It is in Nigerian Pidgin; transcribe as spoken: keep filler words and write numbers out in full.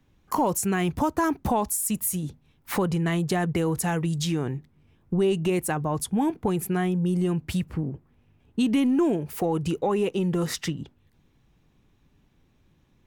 Port Harcourt na important port city for di Niger Delta region wey get about one point nine million pipo. E dey known for di oil industry